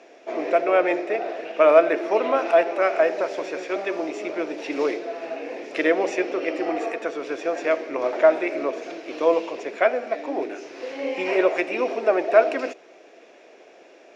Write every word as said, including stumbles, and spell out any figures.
Juntar nuevamente para darle forma a esta, a esta asociación de municipios de Chiloé. Queremos, ¿cierto?, que este, esta asociación sea los alcaldes y, los, y todos los concejales de las comunas. Y el objetivo fundamental que